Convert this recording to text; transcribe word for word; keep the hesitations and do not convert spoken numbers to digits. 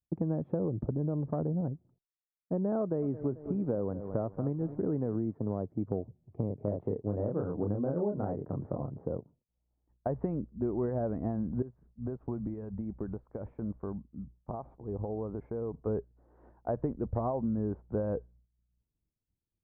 taking that show and putting it on Friday night. And nowadays with TiVo and stuff, I mean, there's really no reason why people can't catch it whenever, no matter what night it comes on. So I think that we're having, and this this would be a deeper discussion for possibly a whole other show, but I think the problem is that